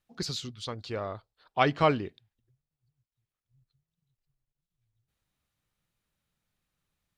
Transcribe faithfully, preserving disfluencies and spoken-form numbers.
Çok kısa sürdü sanki ya. iCarly.